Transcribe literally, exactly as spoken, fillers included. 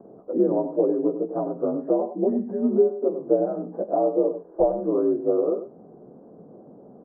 you know, employee with the county gun shop. We do this event as a fundraiser